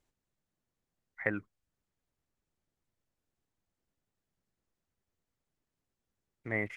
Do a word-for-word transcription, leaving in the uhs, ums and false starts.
حلو. ماشي.